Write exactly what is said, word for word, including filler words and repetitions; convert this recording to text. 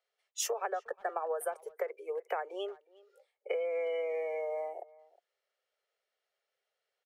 شو علاقتنا مع وزارة التربية والتعليم؟